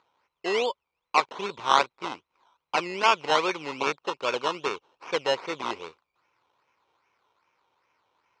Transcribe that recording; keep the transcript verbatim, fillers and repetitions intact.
ਉਹ अखिल भारतीय अन्ना द्रविड़ मुन्नेत्र कड़गम के सदस्य भी है।